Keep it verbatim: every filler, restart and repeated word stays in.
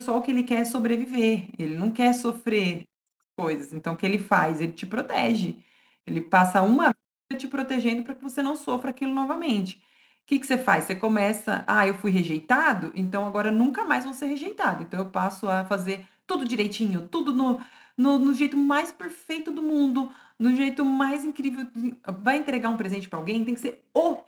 só o que ele quer é sobreviver, ele não quer sofrer coisas, então o que ele faz? Ele te protege, ele passa uma vida te protegendo para que você não sofra aquilo novamente. Que que você faz? Você começa: "Ah, eu fui rejeitado, então agora nunca mais vou ser rejeitado, então eu passo a fazer tudo direitinho, tudo no no no jeito mais perfeito do mundo, no jeito mais incrível", vai entregar um presente para alguém, tem que ser o